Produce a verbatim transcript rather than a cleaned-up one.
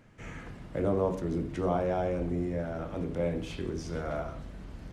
I don't know if there was a dry eye on the uh, on the bench. It was uh,